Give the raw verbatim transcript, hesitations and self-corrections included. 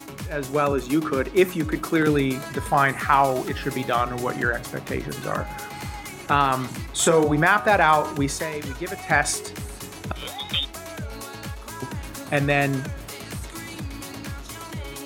as well as you could if you could clearly define how it should be done or what your expectations are. Um, so we map that out. We say we give a test, and then